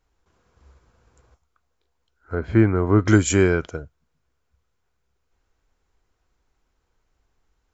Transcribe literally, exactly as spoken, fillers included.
афина выключи это